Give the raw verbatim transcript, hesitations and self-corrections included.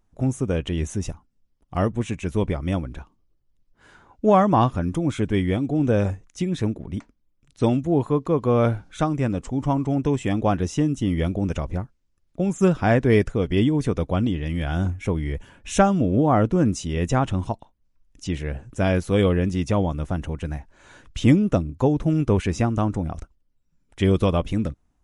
公司的职业思想，而不是只做表面文章。沃尔玛很重视对员工的精神鼓励，总部和各个商店的橱窗中都悬挂着先进员工的照片。公司还对特别优秀的管理人员授予山姆·沃尔顿企业家称号。其实在所有人际交往的范畴之内，平等沟通都是相当重要的。只有做到平等，